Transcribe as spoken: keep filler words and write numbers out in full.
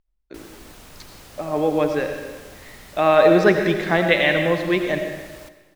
uh, what was it? Uh, it was like Be Kind to Animals Week, and